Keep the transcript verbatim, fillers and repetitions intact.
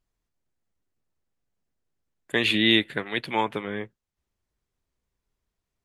Canjica, muito bom também.